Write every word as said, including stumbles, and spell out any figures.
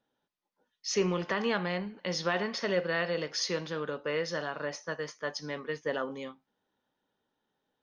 Simultàniament es varen celebrar eleccions europees a la resta d'estats membres de la Unió.